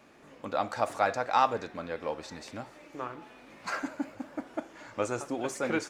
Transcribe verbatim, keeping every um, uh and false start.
Und am Karfreitag arbeitet man ja, glaube ich, nicht, ne? Nein. Was hast du Ostern getan?